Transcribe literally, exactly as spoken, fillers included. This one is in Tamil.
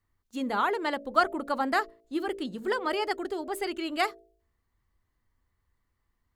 இந்த ஆளு மேல புகார் குடுக்க வந்தா இவருக்கு இவ்ளோ மரியாதை குடுத்து உபசரிக்கிறீங்க?